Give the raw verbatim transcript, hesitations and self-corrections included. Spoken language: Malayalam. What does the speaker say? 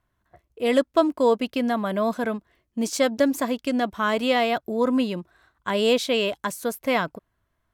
എളുപ്പം കോപിക്കുന്ന മനോഹറും നിശ്ശബ്ദം സഹിക്കുന്ന ഭാര്യയായ ഊർമിയും അയേഷയെ അസ്വസ്ഥയാക്കുന്നു.